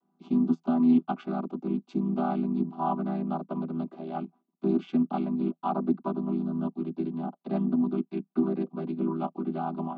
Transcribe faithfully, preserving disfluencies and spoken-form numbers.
ഹിന്ദുസ്ഥാനിയിൽ അക്ഷരാർത്ഥത്തിൽ ചിന്ത അല്ലെങ്കിൽ ഭാവന എന്നർത്ഥം വരുന്ന ഖയാൽ പേർഷ്യൻ അല്ലെങ്കിൽ അറബിക് പദങ്ങളിൽ നിന്ന് ഉരുത്തിരിഞ്ഞ രണ്ട് മുതൽ എട്ട് വരെ വരികളുള്ള ഒരു രാഗമാണ്.